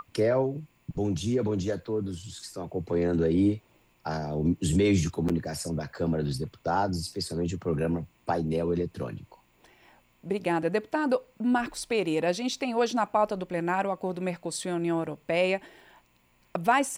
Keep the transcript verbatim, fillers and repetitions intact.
Kel, bom dia, bom dia a todos os que estão acompanhando aí a, os meios de comunicação da Câmara dos Deputados, especialmente o programa Painel Eletrônico. Obrigada. Deputado Marcos Pereira, a gente tem hoje na pauta do plenário o acordo Mercosul e União Europeia. Vai